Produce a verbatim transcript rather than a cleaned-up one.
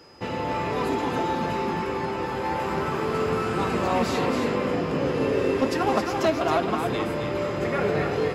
こっちの方がちっちゃいからありますね。